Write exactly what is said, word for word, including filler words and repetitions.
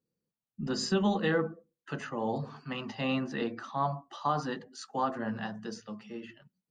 The Civil Air Patrol maintains a composite squadron at this location.